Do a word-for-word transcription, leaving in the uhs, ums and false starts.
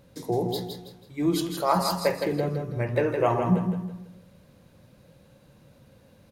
Telescopes used cast speculum metal ground.